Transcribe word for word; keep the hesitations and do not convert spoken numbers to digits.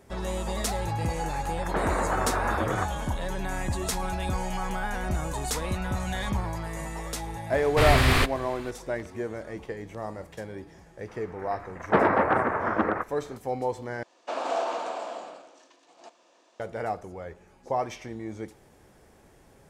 Living day to day like every day is alright. Every night just one thing on my mind. I'm just waiting on that moment. Hey, what up? It's the one and only Mister Thanksgiving, aka Drama F. Kennedy, aka Baracko Drama. First and foremost, man, got that out the way. Quality stream music.